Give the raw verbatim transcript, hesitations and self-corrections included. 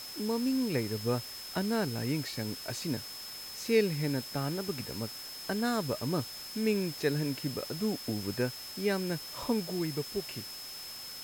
ꯃꯃꯤꯡ ꯂꯩꯔꯕ ꯑꯅꯥ-ꯂꯥꯌꯦꯡꯁꯪ ꯑꯁꯤꯅ ꯁꯦꯜ ꯍꯦꯟꯅ ꯇꯥꯟꯅꯕꯒꯤꯗꯃꯛ ꯑꯅꯥꯕ ꯑꯃ ꯃꯤꯡ ꯆꯜꯍꯟꯈꯤꯕ ꯑꯗꯨ ꯎꯕꯗ ꯌꯥꯝꯅ ꯍꯪꯒꯣꯏꯕ ꯄꯣꯛꯈꯤ ꯫